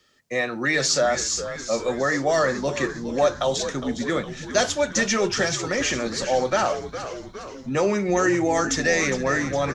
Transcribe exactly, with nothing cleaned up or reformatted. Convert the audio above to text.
and reassess of, of where you are and look at what else could we be doing. That's what digital transformation is all about. Knowing where you are today and where you want to